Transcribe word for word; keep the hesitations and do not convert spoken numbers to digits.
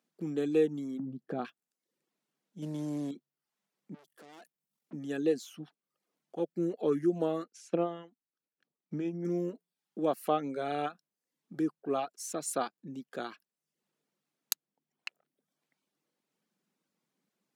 kundele ni nika ini nika ni alɛ su kɔ́kun ɔyoma sran menyu wafa nga bekula sasa nika.